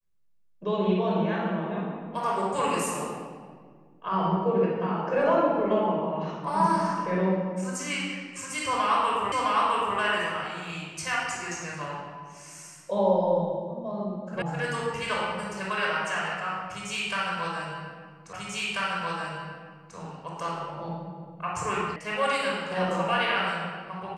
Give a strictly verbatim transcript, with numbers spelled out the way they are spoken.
넌 이 번이야, 그러면? 어, 나 못 고르겠어. 아, 못 고르겠다. 그래도 어. 한번 골라봐봐. 아, 아, 괴로워. 굳이, 굳이 더 나은 걸 골, 더 나은 걸 골라야 되잖아. 이 최악 두 개 중에서. 어, 한번, 그래, 어. 그래도 빚 없는 재벌이가 낫지 않을까? 빚이 있다는 거는, 또 빚이 있다는 거는 좀 어떤 어, 앞으로 이제 재벌이는 그냥 맞아. 가발이라는 방법